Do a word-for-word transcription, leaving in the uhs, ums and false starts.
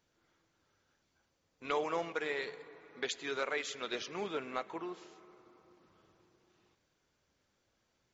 No un hombre vestido de rey, sino desnudo en una cruz.